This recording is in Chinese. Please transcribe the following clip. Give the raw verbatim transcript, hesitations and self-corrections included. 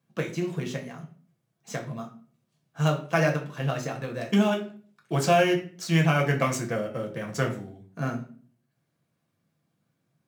北京回沈阳，想过吗？大家都很少想，对不对？因为他我猜是因为他要跟当时的呃北洋政府嗯